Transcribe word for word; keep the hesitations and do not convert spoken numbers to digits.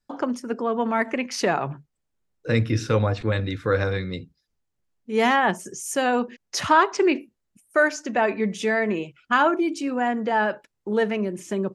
Welcome to the Global Marketing Show. Thank you so much, Wendy, for having me. Yes. So talk to me first about your journey. How did you end up living in Singapore?